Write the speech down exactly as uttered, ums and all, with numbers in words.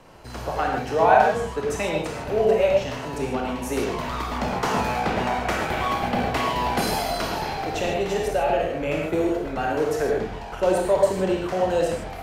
behind the drivers, the teams, and all the action in D one N Z. The championship started at Manfield Manawatu. Close proximity corners,